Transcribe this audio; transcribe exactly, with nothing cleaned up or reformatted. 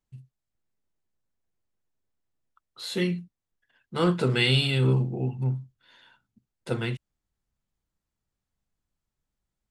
Sim. Não, também eu, eu- também